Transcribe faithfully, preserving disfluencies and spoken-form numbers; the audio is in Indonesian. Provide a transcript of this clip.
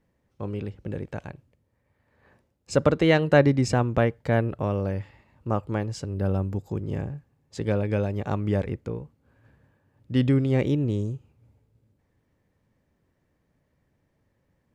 memilih penderitaan. Seperti yang tadi disampaikan oleh Mark Manson dalam bukunya Segala-galanya Ambyar itu, di dunia ini